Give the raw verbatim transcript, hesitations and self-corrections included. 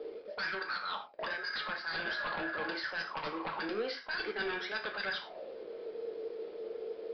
Parlava, volem expressar el nostre compromís ferm com a grup feminista i denunciar totes les